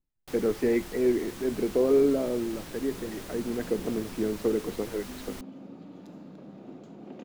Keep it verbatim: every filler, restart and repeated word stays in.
Pero sí hay, eh, entre todas las la series, hay una que otra mención sobre cosas de Venezuela.